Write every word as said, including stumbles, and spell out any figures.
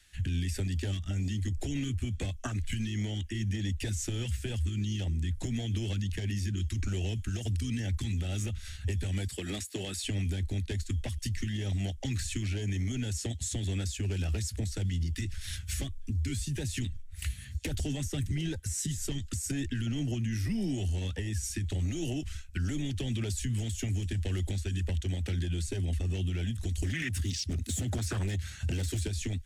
Les syndicats indiquent qu'on ne peut pas impunément aider les casseurs, faire venir des commandos radicalisés de toute l'Europe, leur donner un camp de base et permettre l'instauration d'un contexte particulièrement anxiogène et menaçant sans en assurer la responsabilité. Fin de citation. quatre-vingt-cinq mille six cents, c'est le nombre du jour et c'est en euros le montant de la subvention votée par le Conseil départemental des Deux-Sèvres en faveur de la lutte contre l'illettrisme. Sont concernés l'association